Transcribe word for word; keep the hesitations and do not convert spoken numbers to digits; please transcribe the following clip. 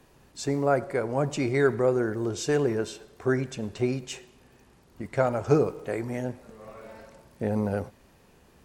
Seemed like uh, once you hear Brother Lucilius preach and teach, you're kind of hooked, amen? And uh,